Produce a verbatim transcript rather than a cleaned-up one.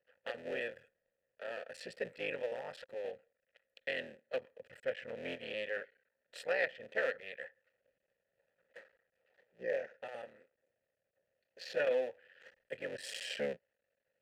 I'm with uh, Assistant Dean of a law school and a, a professional mediator slash interrogator. Yeah. Um. So, like, it was super